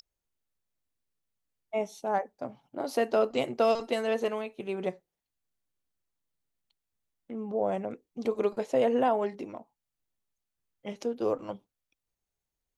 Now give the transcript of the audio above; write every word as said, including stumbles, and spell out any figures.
Exacto. No sé, todo tiene, todo tiene, debe ser un equilibrio. Bueno, yo creo que esta ya es la última. Es tu turno.